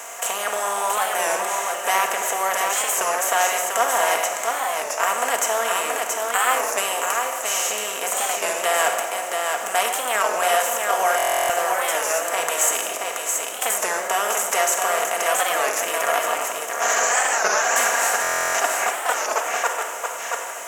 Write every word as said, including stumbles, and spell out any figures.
camel and back and forth, and she's so excited. But I'm gonna tell you, I think she is gonna end up end up making out with or with A B C because they're both desperate and nobody likes either of them.